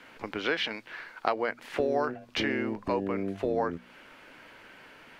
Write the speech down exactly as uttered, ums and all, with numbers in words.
from position, I went four, two, open, four,